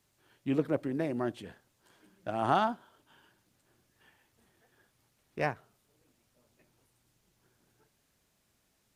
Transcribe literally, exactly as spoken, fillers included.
You're looking up your name, aren't you? Uh-huh. Yeah.